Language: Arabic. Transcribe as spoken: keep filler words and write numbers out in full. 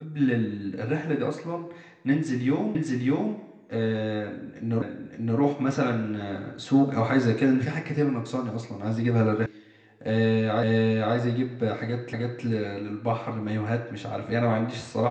قبل الرحلة دي أصلا ننزل يوم ننزل يوم آه نر- نروح مثلا آه، سوق أو حاجة زي كده، إن في حاجات كتير ناقصاني أصلا عايز أجيبها للرحلة. آه، آه، عايز أجيب حاجات حاجات ل- للبحر، مايوهات، مش عارف إيه. أنا ما عنديش الصراحة